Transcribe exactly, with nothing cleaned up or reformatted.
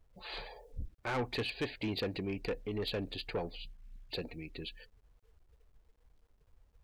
outer's fifteen centimeter, inner centre's twelve centimeters.